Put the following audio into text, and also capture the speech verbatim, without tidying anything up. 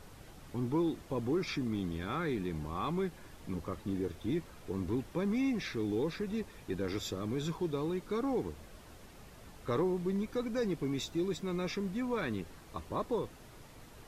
Он был побольше меня или мамы, но, как ни верти, он был поменьше лошади и даже самой захудалой коровы. Корова бы никогда не поместилась на нашем диване, а папа